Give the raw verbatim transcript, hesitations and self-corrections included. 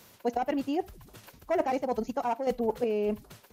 pues te va a permitir colocar este botoncito abajo de tu, eh,